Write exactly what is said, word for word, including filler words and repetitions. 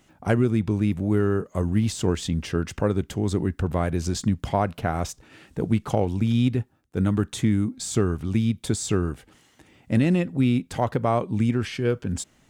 I really believe we're a resourcing church. Part of the tools that we provide is this new podcast that we call Lead, the number two, Serve, Lead to Serve. And in it, we talk about leadership and